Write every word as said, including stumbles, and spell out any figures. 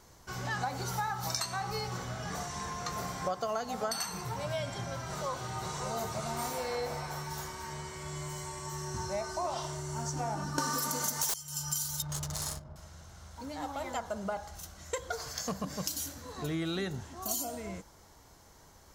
Lagi Pak, potong lagi. Potong lagi Pak. Ini aja tuh. Oh, potong lagi. Repot, asal. Ini apa? Cotton bud. Lilin. Oh, lilin.